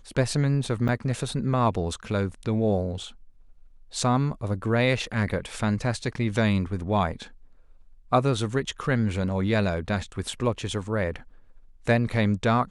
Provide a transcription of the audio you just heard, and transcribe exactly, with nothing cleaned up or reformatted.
Specimens of magnificent marbles clothed the walls, some of a greyish agate fantastically veined with white, others of rich crimson or yellow dashed with splotches of red. Then came dark